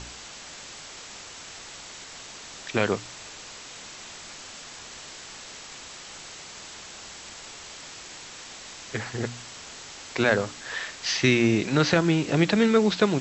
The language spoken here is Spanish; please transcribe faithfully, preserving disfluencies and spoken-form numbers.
Claro. Claro. Sí, no sé, a mí, a mí también me gusta mucho.